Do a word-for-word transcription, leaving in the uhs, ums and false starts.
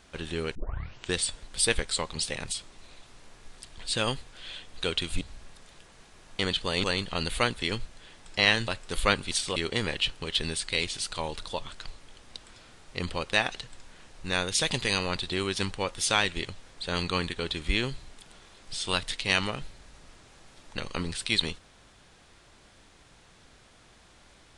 to do it this specific circumstance. So go to View, Image Plane, plane on the front view, and select the front view image, which in this case is called clock. Import that. Now the second thing I want to do is import the side view. So I'm going to go to View, select Camera. No, I mean, excuse me.